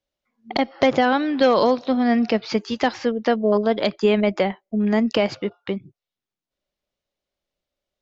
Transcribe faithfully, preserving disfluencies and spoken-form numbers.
Эппэтэҕим дуо ол туһунан кэпсэтии тахсыбыта буоллар этиэм этэ, умнан кээспиппин